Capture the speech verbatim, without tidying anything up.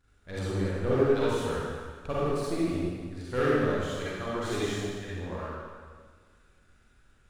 As we have noted elsewhere, public speaking is very much a conversation environment.